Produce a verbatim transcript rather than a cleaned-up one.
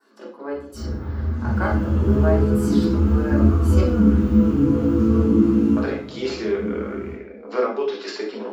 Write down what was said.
руководитель, а как говорить, чтобы всем... Смотри, если вы работаете с таким